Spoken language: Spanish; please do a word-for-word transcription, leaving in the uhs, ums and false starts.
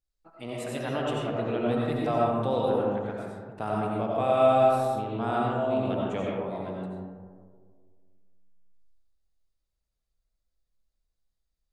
En esa, esa noche particularmente estaban todos en nuestra casa. Estaban mis papás, mi hermano y bueno, yo, obviamente.